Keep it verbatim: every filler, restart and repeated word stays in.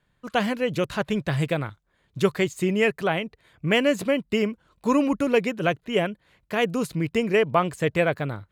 ᱛᱟᱦᱮᱱ ᱨᱮ ᱡᱚᱛᱷᱟᱛ ᱤᱧ ᱛᱟᱦᱮᱸ ᱠᱟᱱᱟ ᱡᱚᱠᱷᱮᱡ ᱥᱤᱱᱤᱭᱟᱨ ᱠᱞᱟᱭᱮᱱᱴ ᱢᱮᱱᱮᱡᱢᱮᱱᱴ ᱴᱤᱢ ᱠᱩᱨᱩᱢᱩᱴᱩ ᱞᱟᱹᱜᱤᱫ ᱞᱟᱹᱠᱛᱤᱭᱟᱱ ᱠᱟᱹᱭᱫᱩᱥ ᱢᱤᱴᱤᱝ ᱨᱮ ᱵᱟᱝ ᱥᱮᱴᱮᱨ ᱟᱠᱟᱱᱟ ᱾